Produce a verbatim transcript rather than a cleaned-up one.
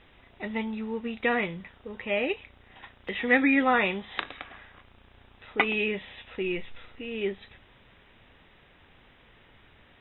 and then you will be done, okay? Just remember your lines. Please, please, please.